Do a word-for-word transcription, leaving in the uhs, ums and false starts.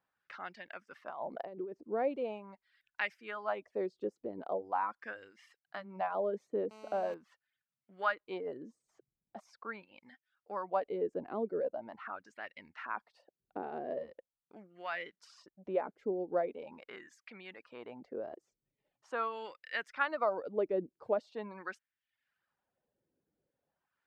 content of the film. And with writing, I feel like there's just been a lack of analysis of what is a screen or what is an algorithm and how does that impact uh, what the actual writing is communicating to us. So it's kind of a like a question and response.